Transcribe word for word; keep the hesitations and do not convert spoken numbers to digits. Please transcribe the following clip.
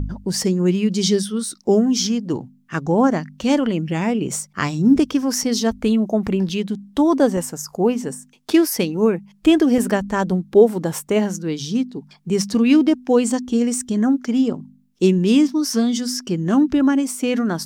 o senhorio de Jesus ungido. Agora, quero lembrar-lhes, ainda que vocês já tenham compreendido todas essas coisas, que o Senhor, tendo resgatado um povo das terras do Egito, destruiu depois aqueles que não criam. E mesmo os anjos que não permaneceram nas